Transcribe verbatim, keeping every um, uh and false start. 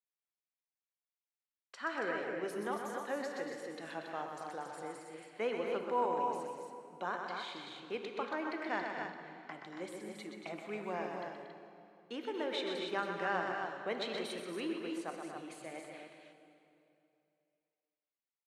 Tahirih was not supposed to listen to her father's classes. They were for boys. But she hid behind a curtain and listened to every word. Even though she was a young girl, when she disagreed with something he said,